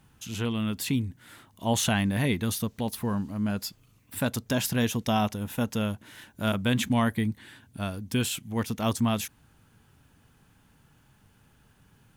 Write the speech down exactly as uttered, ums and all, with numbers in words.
Ze zullen het zien als zijnde, hey, dat is dat platform met vette testresultaten en vette uh, benchmarking. Uh, dus wordt het automatisch